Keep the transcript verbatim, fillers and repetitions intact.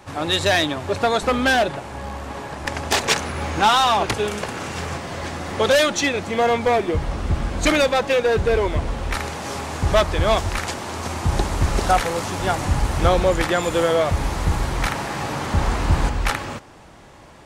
È un disegno. Questa questa merda. No! Potrei ucciderti, ma non voglio. Subito vattene da Roma. Vattene, oh! Capo, lo uccidiamo. No, mo vediamo dove va.